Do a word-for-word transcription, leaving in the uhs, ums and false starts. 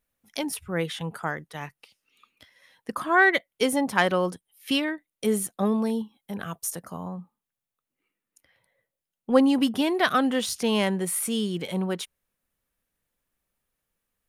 Inspiration card deck. The card is entitled, Fear is Only an Obstacle. When you begin to understand the seed in which